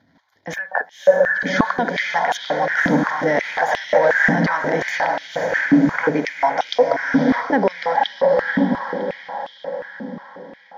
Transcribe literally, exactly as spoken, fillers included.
Ezek soknak különleges mondatok, de igazából nagyon egyszerű, rövid mondatok. De gondoltuk,